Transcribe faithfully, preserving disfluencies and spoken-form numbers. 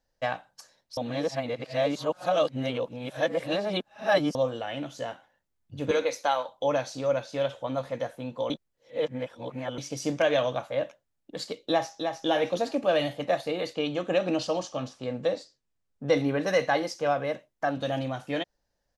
sea, son muy necesarios. Mi allí online, o sea, yo creo que he estado horas y horas y horas jugando al G T A cinco. Es que siempre había algo que hacer. Es que las, las, la de cosas que puede haber en G T A seis es que yo creo que no somos conscientes del nivel de detalles que va a haber tanto en animaciones